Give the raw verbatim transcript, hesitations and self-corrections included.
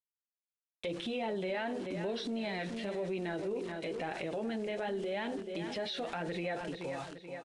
Ekialdean Bosnia-Hertzegovina du eta hego-mendebaldean itsaso Adriatikoa.